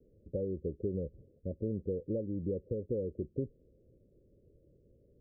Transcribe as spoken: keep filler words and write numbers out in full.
paese come appunto la Libia. Certo è che tutti